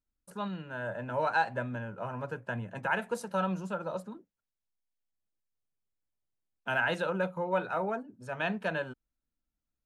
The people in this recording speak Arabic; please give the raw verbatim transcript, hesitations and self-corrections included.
اصلا آه، ان هو اقدم من الاهرامات التانية. انت عارف قصة هرم زوسر ده اصلا؟ انا عايز اقول لك، هو الاول زمان كان